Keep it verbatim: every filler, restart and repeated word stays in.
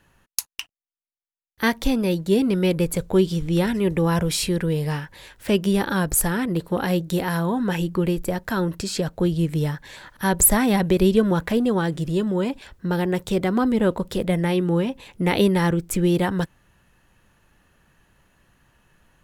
Akenya aingĩ nĩ mendete kũigithia nĩ ũndũ wa rũciũ rwega. Bengi ya Absa nĩkuo aingĩ ao mahingũrĩte akaunti cia kũigithia. Absa yambĩrĩirio mwaka-inĩ wa ngiri ĩmwe magana kenda ma mĩrongo kenda na ĩmwe na ĩna aruti wĩra